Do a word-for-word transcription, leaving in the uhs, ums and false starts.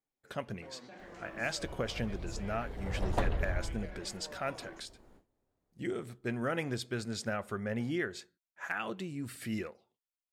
companies, I asked a question that does not usually get asked in a business context. You have been running this business now for many years. How do you feel?